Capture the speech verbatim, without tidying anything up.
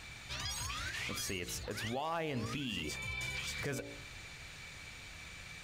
Let's see, it's it's Y and B. Because